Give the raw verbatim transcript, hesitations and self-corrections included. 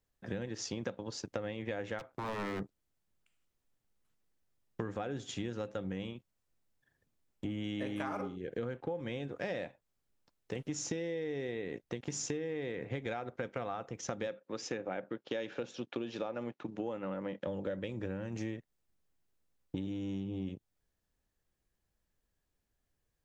grande, assim, dá pra você também viajar por, por vários dias lá também. É caro? E eu recomendo. É, tem que ser. Tem que ser regrado pra ir pra lá, tem que saber a época que você vai, porque a infraestrutura de lá não é muito boa, não. É uma- é um lugar bem grande. E